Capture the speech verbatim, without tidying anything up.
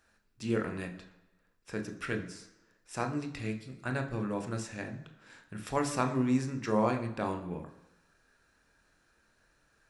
"Dear Annette," said the prince, suddenly taking Anna Pávlovna's hand and for some reason drawing it downward.